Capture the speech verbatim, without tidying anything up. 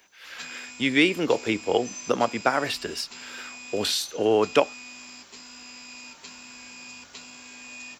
You've even got people that might be barristers or, or doctors.